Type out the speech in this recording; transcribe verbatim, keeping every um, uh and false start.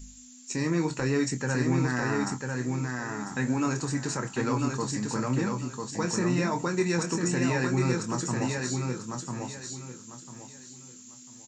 Sí, me gustaría visitar sí, alguna, me gustaría visitar alguna, alguno de estos sitios arqueológicos en Colombia. ¿Cuál sería o cuál dirías tú que sería alguno de los más famosos?